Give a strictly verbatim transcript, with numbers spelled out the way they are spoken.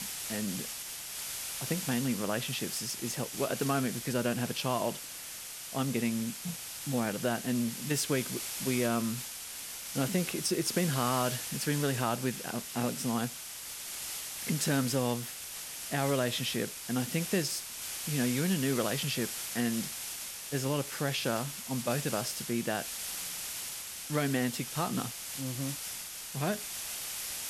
and I think mainly relationships is, is help. Well, at the moment, because I don't have a child, I'm getting more out of that. And this week we, um, and I think it's it's been hard. It's been really hard with Alex and I in terms of our relationship. And I think there's, you know, you're in a new relationship, and there's a lot of pressure on both of us to be that romantic partner, mm-hmm. right?